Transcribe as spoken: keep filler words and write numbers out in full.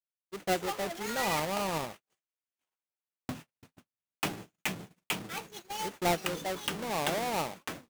kita kita Cina mah. Kita kita Cina ya.